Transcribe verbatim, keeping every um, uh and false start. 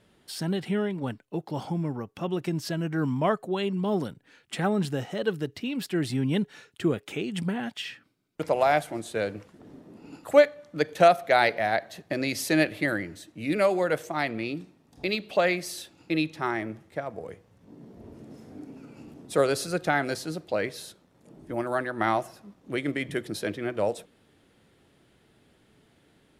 Senate hearing when Oklahoma Republican Senator Markwayne Mullin challenged the head of the Teamsters Union to a cage match. What the last one said, quit the tough guy act in these Senate hearings. You know where to find me, any place, anytime, cowboy. Sir, this is a time, this is a place. If you want to run your mouth, we can be two consenting adults.